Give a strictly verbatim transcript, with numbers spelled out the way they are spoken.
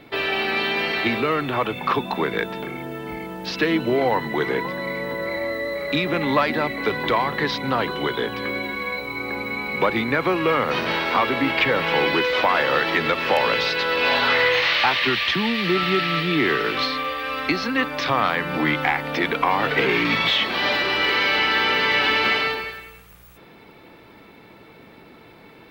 He learned how to cook with it, stay warm with it, even light up the darkest night with it. But he never learned how to be careful with fire in the forest. After two million years, isn't it time we acted our age?